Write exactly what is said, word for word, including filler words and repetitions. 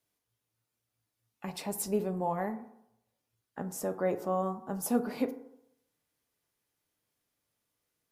I trusted even more. I'm so grateful. I'm so grateful.